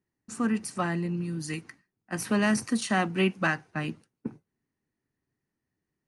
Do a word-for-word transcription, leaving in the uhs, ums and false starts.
for its violin music, as well as the chabrette bagpipe.